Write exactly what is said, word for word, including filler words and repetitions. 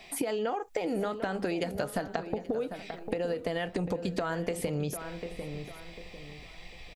Hacia el norte, no tanto ir hasta Salta Jujuy, pero detenerte un poquito antes en Misiones.